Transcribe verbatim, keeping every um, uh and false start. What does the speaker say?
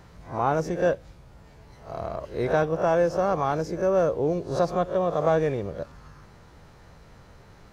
මානසික ඒකාග්‍රතාවය සහ මානසිකව ඔවුන් උසස් මට්ටමක තබා ගැනීමට